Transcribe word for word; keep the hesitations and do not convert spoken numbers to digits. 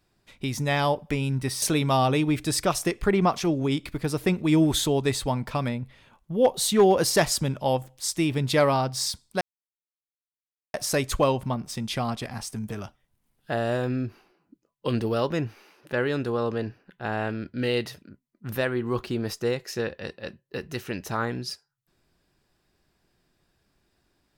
He's now been Slim Ali. We've discussed it pretty much all week because I think we all saw this one coming. What's your assessment of Steven Gerrard's, let's say, twelve months in charge at Aston Villa? Um, underwhelming. Very underwhelming. Um, made very rookie mistakes at, at, at different times.